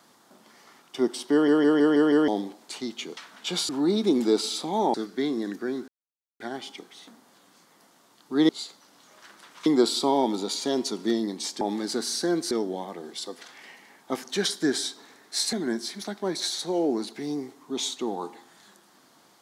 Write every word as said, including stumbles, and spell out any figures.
to experience, teach it. Just reading this song of being in green pastures. Reading this psalm is a sense of being in still, is a sense of still waters, of, of just this, it seems like my soul is being restored.